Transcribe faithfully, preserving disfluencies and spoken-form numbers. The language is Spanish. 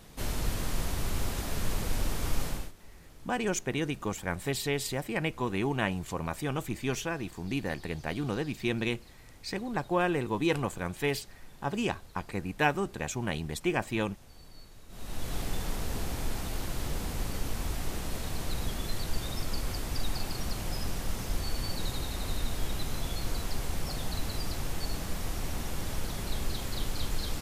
Varios periódicos franceses se hacían eco de una información oficiosa difundida el treinta y uno de diciembre, según la cual el gobierno francés habría acreditado, tras una investigación,